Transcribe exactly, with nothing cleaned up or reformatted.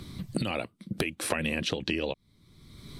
not a big financial deal.